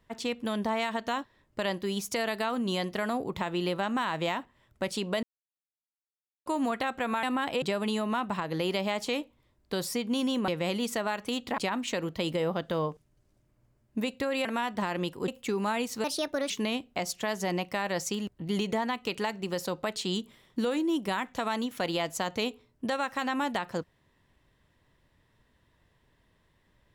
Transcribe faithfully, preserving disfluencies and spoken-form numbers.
ચેપ નોંધાયા હતા, પરંતુ ઈસ્ટર અગાઉ નિયંત્રણો ઉઠાવી લેવામાં આવ્યા પછી બંને લોકો મોટા પ્રમાણમાં એ ઉજવણીઓમાં ભાગ લઈ રહ્યા છે, તો સિડનીની વહેલી સવારથી ટ્રાફિક જામ શરૂ થઈ ગયો હતો. વિક્ટોરિયામાં ધાર્મિક એક ચુમ્માળીસ વર્ષીય પુરુષને એસ્ટ્રાઝેનેકા રસી લીધાના કેટલાક દિવસો પછી લોહીની ગાંઠ થવાની ફરિયાદ સાથે દવાખાનામાં દાખલ